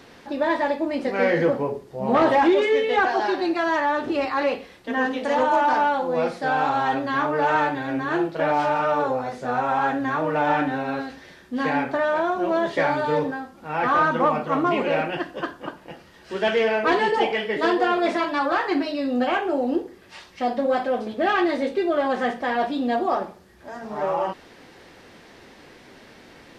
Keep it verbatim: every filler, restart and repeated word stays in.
Ti va a salir comincia a te. Ma sì, a pochito in galera, ti ale. Nantrau esa naulana, nantrau esa naulana. Nantrau esa. Ah, bon, amore. Udah dia nantrau esa naulana è meglio in brano. centoquattro migrane, se tu volevo stare fino a voi.